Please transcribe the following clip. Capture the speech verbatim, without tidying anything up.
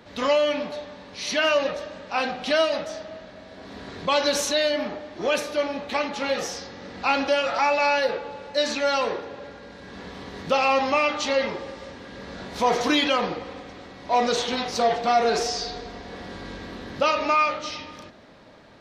Droned, shelled and killed by the same Western countries and their ally Israel that are marching for freedom on the streets of Paris. That march